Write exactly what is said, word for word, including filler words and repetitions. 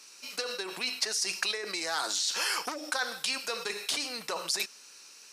them the riches he claims he has, who can give them the kingdoms he